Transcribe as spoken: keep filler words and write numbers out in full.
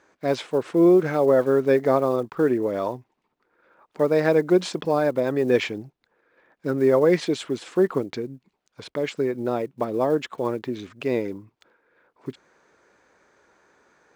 As for food, however, they got on pretty well, for they had a good supply of ammunition, and the oasis was frequented, especially at night, by large quantities of game, which